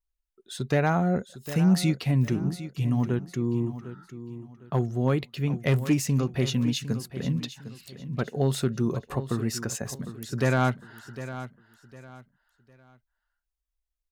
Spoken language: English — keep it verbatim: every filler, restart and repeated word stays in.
So there are so there things are you can do you can in order to, order to avoid giving avoid every single patient every Michigan splint, splint, but also do a proper risk assessment. So there are, so there are, so there are